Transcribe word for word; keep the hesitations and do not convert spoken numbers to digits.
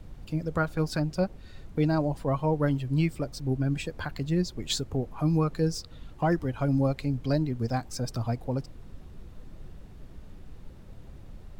At the Bradfield Centre, we now offer a whole range of new flexible membership packages which support home workers, hybrid home working blended with access to high quality